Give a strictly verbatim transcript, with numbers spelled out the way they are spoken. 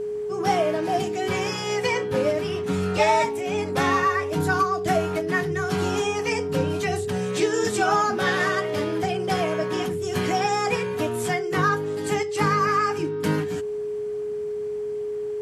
When I make a living, barely getting by, it's all taken and no giving. They just use your mind and they never give you credit. It's enough to drive you